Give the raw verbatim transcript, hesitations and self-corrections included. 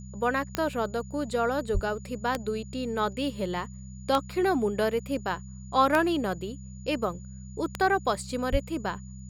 ବଣାକ୍ତ ହ୍ରଦକୁ ଜଳ ଯୋଗାଉଥିବା ଦୁଇଟି ନଦୀ ହେଲା ଦକ୍ଷିଣ ମୁଣ୍ଡରେ ଥିବା ଅରଣି ନଦୀ ଏବଂ ଉତ୍ତର ପଶ୍ଚିମରେ ଥିବା